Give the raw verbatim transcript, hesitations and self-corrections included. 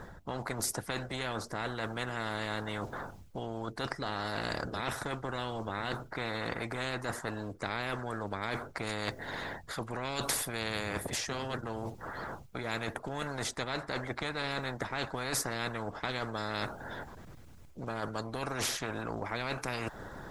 ممكن تستفاد بيها وتتعلم منها يعني، و- وتطلع معاك خبرة ومعاك إجادة في التعامل، ومعاك خبرات في في الشغل، و- ويعني تكون اشتغلت قبل كده يعني. دي حاجة كويسة يعني، وحاجة ما ما ما تضرش ال- وحاجة ما انت